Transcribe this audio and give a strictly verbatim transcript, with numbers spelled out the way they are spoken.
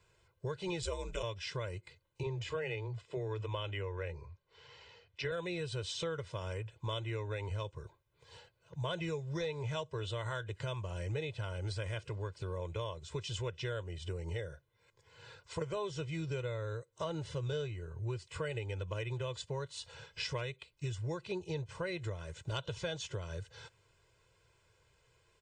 working his own dog Shrike in training for the Mondio Ring. Jeremy is a certified Mondio Ring helper. Mondio Ring helpers are hard to come by, and many times they have to work their own dogs, which is what Jeremy's doing here. For those of you that are unfamiliar with training in the biting dog sports, Shrike is working in prey drive, not defense drive,